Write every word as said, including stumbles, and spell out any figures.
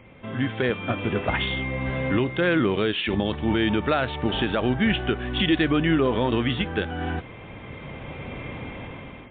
lui faire un peu de place. L'hôtel aurait sûrement trouvé une place pour César Auguste s'il était venu leur rendre visite.